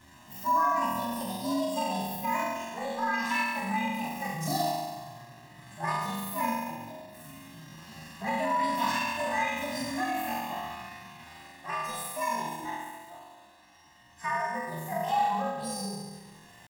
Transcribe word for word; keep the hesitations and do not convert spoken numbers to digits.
Hallelujah. So there will be